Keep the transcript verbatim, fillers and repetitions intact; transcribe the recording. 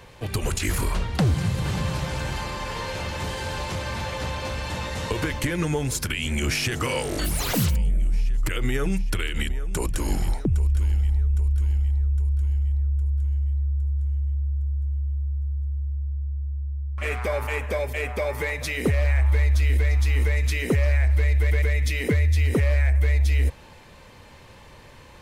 Automotivo. O pequeno monstrinho chegou. Caminhão treme todo. Então, então, então vem de ré, vem de, vem de, vem de ré, vem, vem, vem de, vem de ré, vem de